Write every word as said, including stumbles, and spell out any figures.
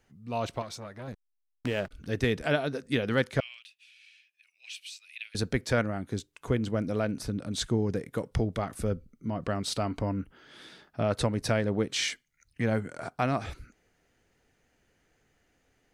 large parts of that game. Yeah, they did. And, uh, you know, the red card was, you know, it was a big turnaround because Quins went the length and, and scored. It got pulled back for Mike Brown's stamp on uh, Tommy Taylor, which, you know, and I,